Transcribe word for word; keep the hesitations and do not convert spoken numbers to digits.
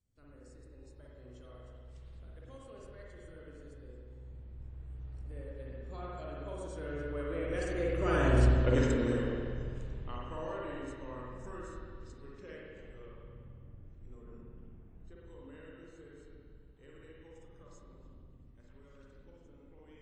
I'm the assistant inspector in charge. Uh, the Postal Inspection Service is the, the, the part of the Postal Service where we investigate crimes against the mail. Our priorities are first is to protect uh, you know, the typical American citizen, everyday postal customers, as well as the postal employees.